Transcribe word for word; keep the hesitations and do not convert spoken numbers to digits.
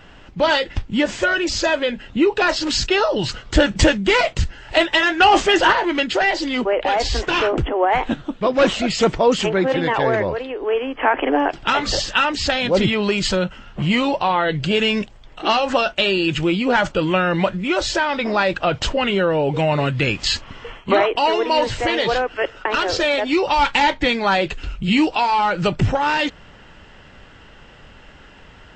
But you're thirty-seven. You got some skills to to get. And and no offense, I haven't been trashing you. Wait, I have some skills to what? But what's she supposed to bring to the table? Word. What are you What are you talking about? I'm I'm saying what to you, Lisa, you are getting of an age where you have to learn. You're sounding like a twenty-year-old going on dates. You're right, almost so finished. Are, but I'm saying you are acting like you are the prize.